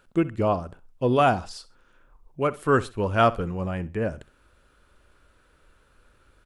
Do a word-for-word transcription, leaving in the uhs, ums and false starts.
Good God, alas! What first will happen when I am dead?